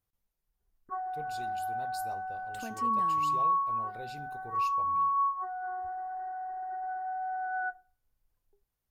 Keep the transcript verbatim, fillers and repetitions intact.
Tots ells donats d'alta a la Seguretat Social en el règim que correspongui.